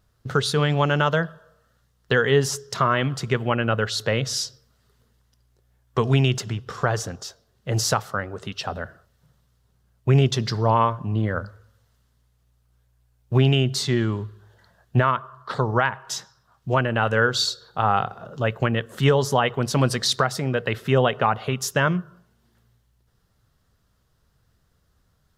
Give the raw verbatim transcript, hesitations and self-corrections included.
pursuing one another. There is time to give one another space, but we need to be present in suffering with each other. We need to draw near. We need to not correct one another's, uh, like when it feels like, when someone's expressing that they feel like God hates them,